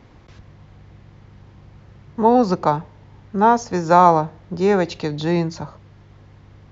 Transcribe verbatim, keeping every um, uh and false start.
музыка нас связала девочки в джинсах